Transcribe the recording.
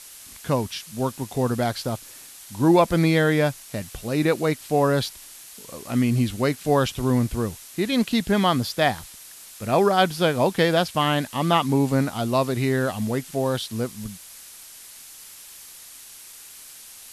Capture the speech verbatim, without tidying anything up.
coach, worked with quarterback stuff, grew up in the area, had played at Wake Forest. I mean, he's Wake Forest through and through. He didn't keep him on the staff. But Elrod was like, okay, that's fine. I'm not moving. I love it here. I'm Wake Forest. Live.